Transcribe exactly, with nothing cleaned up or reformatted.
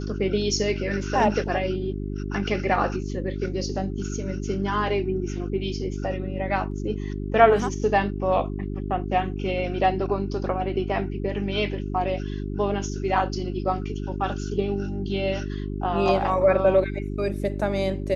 molto felice, che onestamente Certo. farei anche a gratis perché mi piace tantissimo insegnare, quindi sono felice di stare con i ragazzi, però allo Ah, stesso tempo è importante anche, mi rendo conto, trovare dei tempi per me, per fare boh, una stupidaggine, dico anche tipo farsi le unghie, Sì, eh, no, guarda, lo ecco. capisco perfettamente.